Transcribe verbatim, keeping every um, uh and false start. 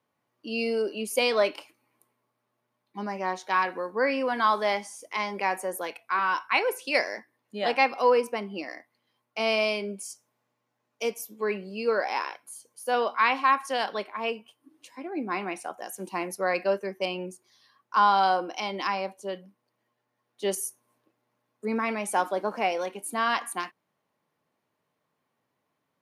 you you say like, oh my gosh, God, where were you in all this? And God says like, uh, I was here. Yeah. Like I've always been here. And it's where you're at. So I have to, like, I try to remind myself that sometimes where I go through things um, and I have to just remind myself like, okay, like it's not, it's not